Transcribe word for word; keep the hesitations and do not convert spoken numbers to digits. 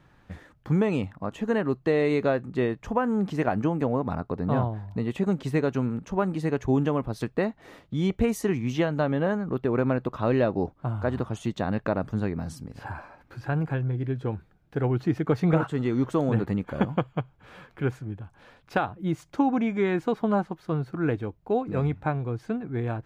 분명히 최근에 롯데가 이제 초반 기세가 안 좋은 경우가 많았거든요. 어. 근데 이제 최근 기세가 좀 초반 기세가 좋은 점을 봤을 때 이 페이스를 유지한다면은 롯데 오랜만에 또 가을 야구까지도 아. 갈 수 있지 않을까라는 분석이 많습니다. 자, 부산 갈매기를 좀 들어볼 수 있을 것인가? 그렇죠. 이제 육성원도 네. 되니까요. 그렇습니다. 자, 이 스토브 리그에서 손아섭 선수를 내줬고 네. 영입한 것은 외야